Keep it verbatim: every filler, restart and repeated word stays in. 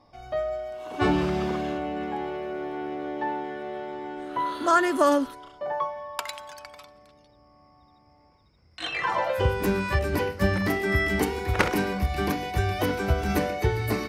Manifold.